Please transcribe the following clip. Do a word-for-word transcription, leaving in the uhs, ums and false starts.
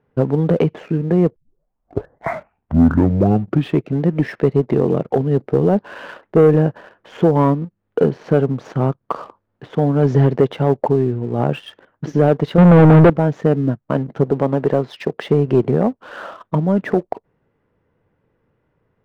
Ya bunu da et suyunda yap. Böyle mantı şeklinde düşber ediyorlar. Onu yapıyorlar. Böyle soğan, e, sarımsak, sonra zerdeçal koyuyorlar. Zerdeçalı normalde ben sevmem. Hani tadı bana biraz çok şey geliyor. Ama çok